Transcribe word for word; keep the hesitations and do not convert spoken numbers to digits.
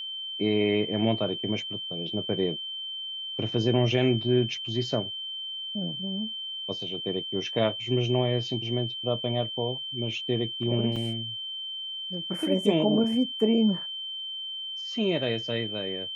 é, é montar aqui umas prateleiras na parede para fazer um género de disposição. Uhum. Ou seja, ter aqui os carros, mas não é simplesmente para apanhar pó, mas ter aqui um... De preferência um... com uma vitrine. Sim, era essa a ideia.